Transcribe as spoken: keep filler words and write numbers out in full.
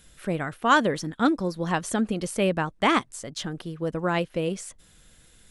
"Afraid our fathers and uncles will have something to say about that," said Chunky with a wry face.